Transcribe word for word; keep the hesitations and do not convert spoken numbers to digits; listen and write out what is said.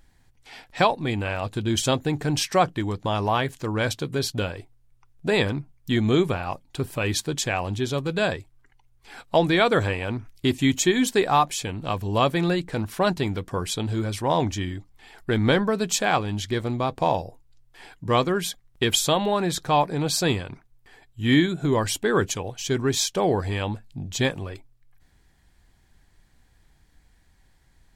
Help me now to do something constructive with my life the rest of this day. Then you move out to face the challenges of the day. On the other hand, if you choose the option of lovingly confronting the person who has wronged you, remember the challenge given by Paul. Brothers, if someone is caught in a sin, you who are spiritual should restore him gently.